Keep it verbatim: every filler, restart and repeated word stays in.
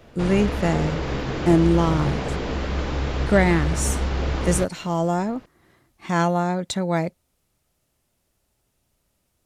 Lethe and live. Grass, is it hollow? Hallow to wake